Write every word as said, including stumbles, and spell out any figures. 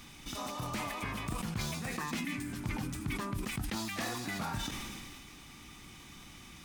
Next to you, everybody.